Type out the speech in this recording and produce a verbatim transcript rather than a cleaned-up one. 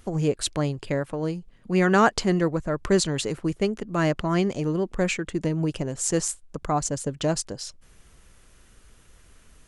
he explained carefully. We are not tender with our prisoners if we think that by applying a little pressure to them we can assist the process of justice.